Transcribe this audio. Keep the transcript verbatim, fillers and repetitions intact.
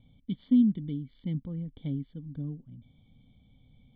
It seemed to be simply a case of going.